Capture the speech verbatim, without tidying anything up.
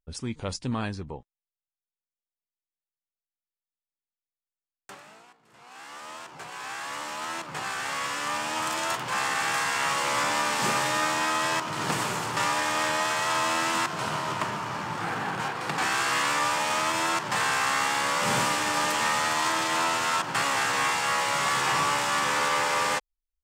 seamlessly customizable.